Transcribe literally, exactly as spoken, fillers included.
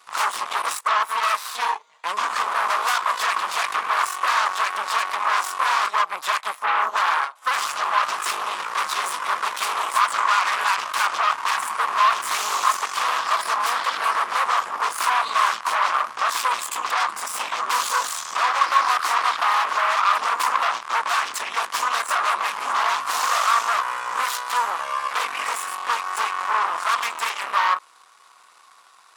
Baby, this is big dick rules. I'll be dating on.